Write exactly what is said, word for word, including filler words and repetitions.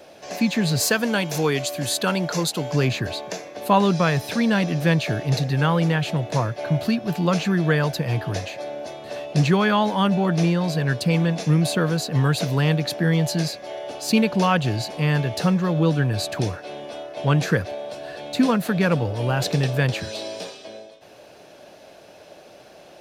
features a seven-night voyage through stunning coastal glaciers, followed by a three-night adventure into Denali National Park, complete with luxury rail to Anchorage. Enjoy all onboard meals, entertainment, room service, immersive land experiences, scenic lodges, and a tundra wilderness tour. One trip, two unforgettable Alaskan adventures.